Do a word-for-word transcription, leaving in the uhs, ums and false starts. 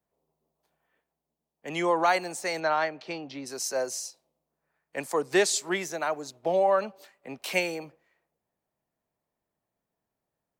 And you are right in saying that I am king, Jesus says. And for this reason I was born and came